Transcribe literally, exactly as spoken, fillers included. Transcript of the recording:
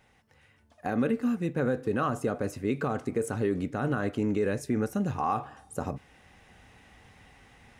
ඇමරිකාවේ පැවැත්වෙන ආසියා පැසිෆික් ආර්ථික සහයෝගිතා නායකින්ගේ රැස්වීම සඳහා සහ